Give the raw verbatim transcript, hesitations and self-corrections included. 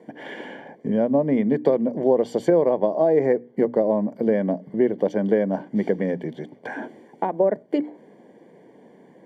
Ja no niin, nyt on vuorossa seuraava aihe, joka on Leena Virtasen. Leena, mikä mietityttää? Abortti.